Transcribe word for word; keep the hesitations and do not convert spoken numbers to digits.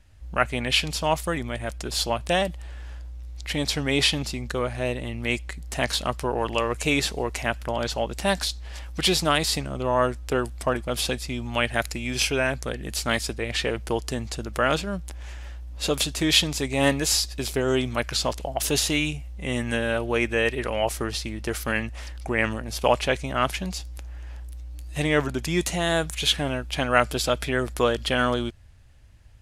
recognition software, you might have to select that. Transformations, you can go ahead and make text upper or lowercase or capitalize all the text, which is nice. You know, there are third-party websites you might have to use for that, but it's nice that they actually have it built into the browser. Substitutions, again, this is very Microsoft Office-y in the way that it offers you different grammar and spell checking options. Heading over to the View tab, just kind of trying to wrap this up here, but generally we